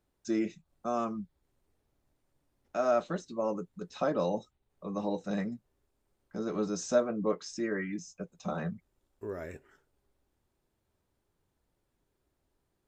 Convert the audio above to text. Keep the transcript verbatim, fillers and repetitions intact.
See, um, uh, first of all, the, the title of the whole thing, because it was a seven book series at the time. Right.